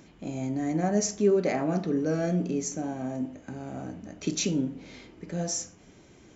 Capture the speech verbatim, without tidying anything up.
And another skill that I want to learn is uh uh teaching because